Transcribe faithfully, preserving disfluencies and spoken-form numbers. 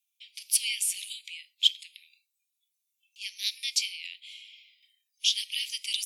To co ja zrobię, szeptał Paweł. Ja mam nadzieję, że naprawdę ty